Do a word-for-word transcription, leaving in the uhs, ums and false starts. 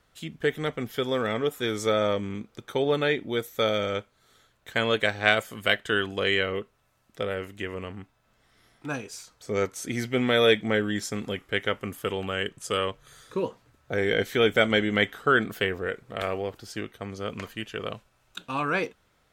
keep picking up and fiddling around with is um, the Colonite with uh, kind of like a half vector layout that I've given him. Nice. So that's he's been my like my recent like pick up and fiddle knight. So cool. I, I feel like that might be my current favorite. Uh, we'll have to see what comes out in the future though. All right.